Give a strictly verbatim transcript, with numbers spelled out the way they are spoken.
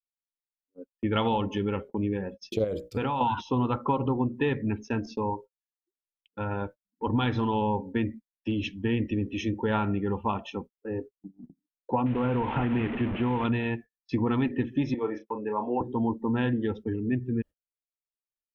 ti travolge per alcuni versi. Certo. Però sono d'accordo con te, nel senso, eh, ormai sono venti venticinque anni che lo faccio. Eh, quando ero, ahimè, più giovane, sicuramente il fisico rispondeva molto molto meglio, specialmente nel